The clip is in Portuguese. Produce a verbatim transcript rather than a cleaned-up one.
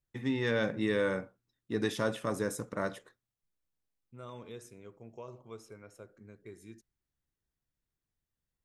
ia, ia, ia deixar de fazer essa prática. Não, e assim, eu concordo com você nessa, no quesito